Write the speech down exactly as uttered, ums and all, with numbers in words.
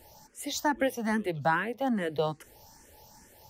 Si shta presidenti Biden do të